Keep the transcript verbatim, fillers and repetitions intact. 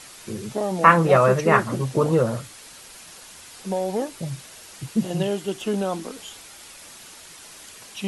ข้างเดียวอะไรสักอย่างคุ้นๆอยู่ Come over, and there's the two numbers.